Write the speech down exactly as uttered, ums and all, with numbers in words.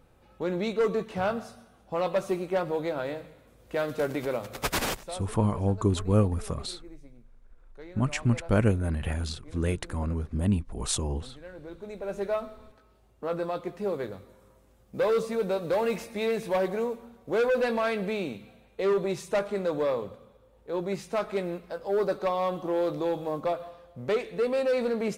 When we go to camps, so far all goes well with us. Much, much better than it has of late gone with many poor souls. Those who don't experience Vaheguru, where will their mind be? It will be stuck in the world. It will be stuck in all the calm, krodh, lobh, mahankar. They may not even be